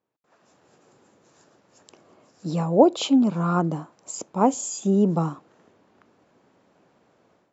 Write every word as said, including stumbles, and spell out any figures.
я очень рада спасибо